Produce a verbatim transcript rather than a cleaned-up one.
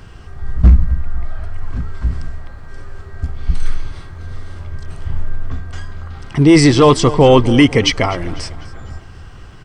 This is also called leakage current.